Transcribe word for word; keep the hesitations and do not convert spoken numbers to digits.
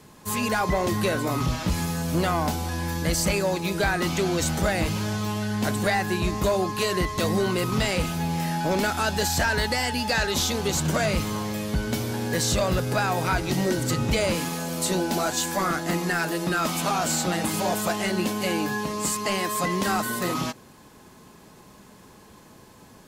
Feet I won't give them. No, they say all you gotta do is pray. I'd rather you go get it to whom it may. On the other side of that, he gotta shoot his prey. It's all about how you move today. Too much front and not enough hustling. Fall for anything, stand for nothing.